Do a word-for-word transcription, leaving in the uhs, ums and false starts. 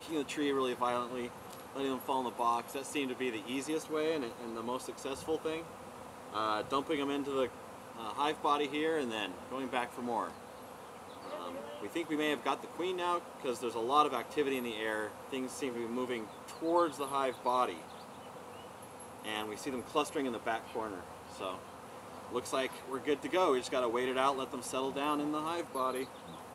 the tree really violently, letting them fall in the box. That seemed to be the easiest way and, and the most successful thing. Uh, dumping them into the uh, hive body here and then going back for more. Um, we think we may have got the queen now because there's a lot of activity in the air. Things seem to be moving towards the hive body. And we see them clustering in the back corner. So looks like we're good to go. We just got to wait it out, let them settle down in the hive body.